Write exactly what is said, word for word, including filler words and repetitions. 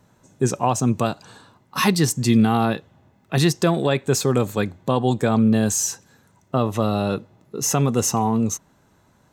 is awesome, but I just do not, I just don't like the sort of like bubblegumness of uh, some of the songs.